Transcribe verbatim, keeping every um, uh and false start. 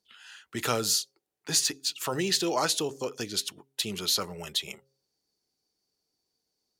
because this for me still I still th- think this team's a seven win team.